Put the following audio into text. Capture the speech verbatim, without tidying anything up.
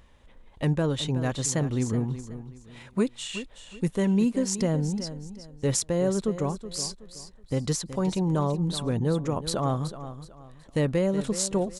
embellishing that assembly room, which, with their meagre stems, their spare little drops, their disappointing knobs where no drops are, their bare little stalks